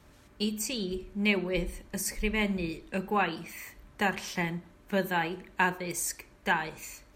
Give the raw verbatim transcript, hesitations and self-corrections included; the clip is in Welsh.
I ti newydd ysgrifennu y gwaith darllen fyddai addysg daeth.